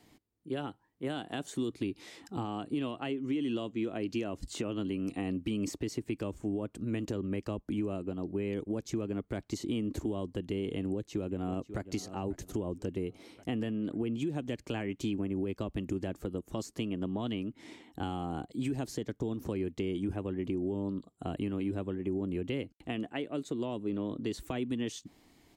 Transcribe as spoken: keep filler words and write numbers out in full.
Yeah. Yeah, absolutely. Uh, you know, I really love your idea of journaling and being specific of what mental makeup you are going to wear, what you are going to practice in throughout the day, and what you are going to practice out throughout the day. And then when you have that clarity, when you wake up and do that for the first thing in the morning, uh, you have set a tone for your day. You have already won, uh, you know, you have already won your day. And I also love, you know, this five minutes